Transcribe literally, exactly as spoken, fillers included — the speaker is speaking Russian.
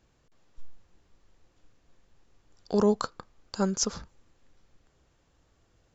урок танцев